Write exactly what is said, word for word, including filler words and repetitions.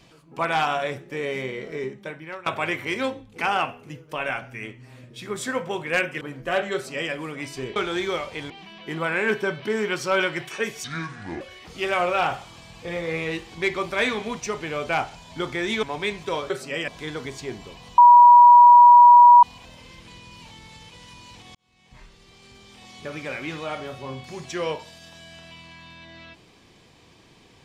para este, eh, terminar una pareja. Y digo, cada disparate. Digo, yo no puedo creer que el comentario, si hay alguno que dice, yo lo digo, el, el bananero está en pedo y no sabe lo que está diciendo. Y es la verdad, eh, me contradigo mucho, pero está. Lo que digo en el momento, si hay, que es lo que siento. Qué rica la birra, me voy a poner un pucho.